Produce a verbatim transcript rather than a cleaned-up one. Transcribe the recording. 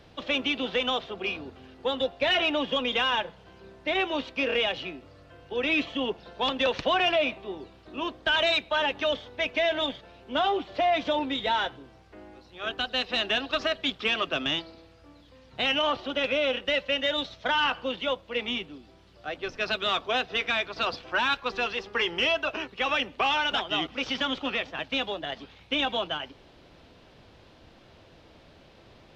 Ofendidos em nosso brio, quando querem nos humilhar, temos que reagir. Por isso, quando eu for eleito, lutarei para que os pequenos não sejam humilhados. O senhor está defendendo porque você é pequeno também. É nosso dever defender os fracos e oprimidos. Aí que você quer saber uma coisa? Fica aí com seus fracos, seus exprimidos, porque eu vou embora daqui. Não, não, precisamos conversar. Tenha bondade, tenha bondade.